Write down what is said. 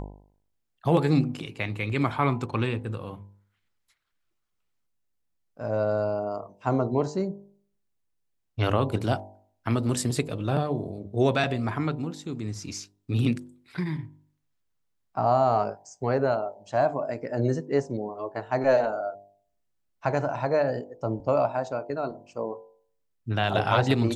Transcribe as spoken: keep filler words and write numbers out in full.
هو كان كان كان جه مرحله انتقاليه كده، اه. آه محمد مرسي. يا راجل لا، محمد مرسي مسك قبلها، وهو بقى بين محمد مرسي وبين السيسي مين؟ اه اسمه ايه ده، مش عارف، انا نسيت اسمه، هو كان حاجه حاجه حاجه طنطاوي او حاجه شبه كده، ولا مش هو؟ لا او لا، حاجه عدلي شكل.